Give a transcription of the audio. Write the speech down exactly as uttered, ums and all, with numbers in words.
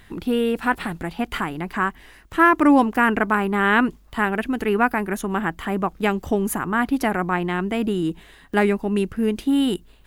ที่พาดผ่านประเทศไทยนะคะภาพรวมการระบายน้ำทางรัฐมนตรีว่าการกระทรวงมหาดไทยบอกยังคงสามารถที่จะระบายน้ำได้ดีเรายังคงมีพื้นที่